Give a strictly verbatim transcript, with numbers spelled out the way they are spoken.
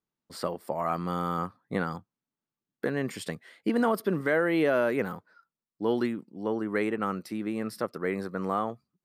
so far. I'm, uh, you know, been interesting. Even though it's been very, uh, you know, lowly, lowly rated on T V and stuff, the ratings have been low.